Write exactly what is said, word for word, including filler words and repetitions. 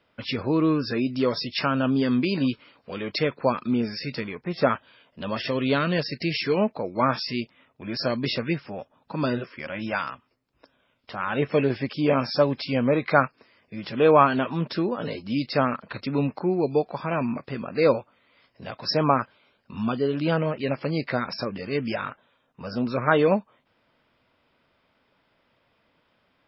Achia huru zaidi ya wasichana mia mbili waliotekwa miezi sita iliyopita na mashauriano ya sitisho kwa uasi uliosababisha vifo kwa maelfu ya raia. Taarifa iliyofikia Sauti ya Amerika ilitolewa na mtu anayejiita katibu mkuu wa Boko Haram mapema leo na kusema majadiliano yanafanyika Saudi Arabia. Mazungumzo hayo